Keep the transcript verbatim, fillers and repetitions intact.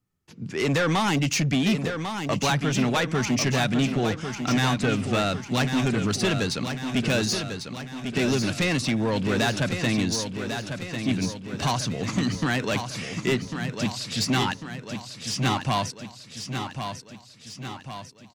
in their mind, it should be equal. In their mind, a black person and a white person should have an equal amount of uh, likelihood of recidivism, because they live in a fantasy world where that type of thing is even possible, right? Like, it, it's just not, it's just not possible. It's just not possible. It's just not possible.